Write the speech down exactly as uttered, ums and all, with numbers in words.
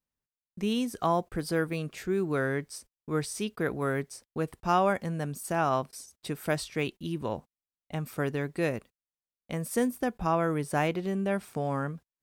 These all-preserving true words were secret words with power in themselves to frustrate evil and further good. And since their power resided in their form,